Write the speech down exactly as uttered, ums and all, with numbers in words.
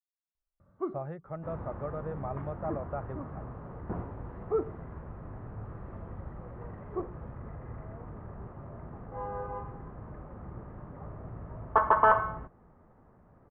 ଶହେ ଖଣ୍ଡ ଶଗଡ଼ରେ ମାଲମତା ଲଦା ହେଉଥାଏ।